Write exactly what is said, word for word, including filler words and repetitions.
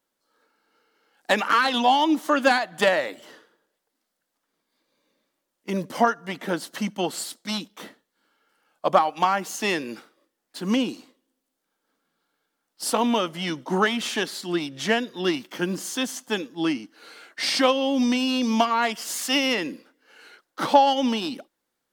And I long for that day, in part because people speak about my sin to me. Some of you graciously, gently, consistently show me my sin. Call me